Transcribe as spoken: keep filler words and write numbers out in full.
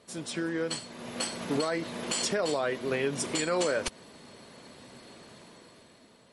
Centurion right taillight lens N O S.